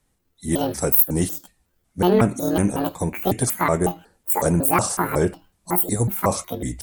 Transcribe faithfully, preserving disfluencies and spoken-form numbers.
jedenfalls nicht, wenn man ihnen eine konkrete Frage zu einem Sachverhalt aus ihrem Fachgebiet